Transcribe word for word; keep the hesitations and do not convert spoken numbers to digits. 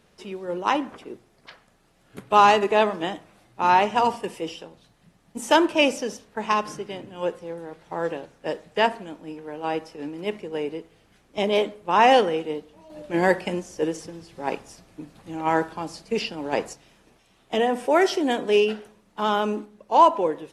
So you were lied to by the government, by health officials. In some cases, perhaps they didn't know what they were a part of, but definitely you were lied to and manipulated, and it violated American citizens' rights, you know, our constitutional rights. And unfortunately, um, all boards of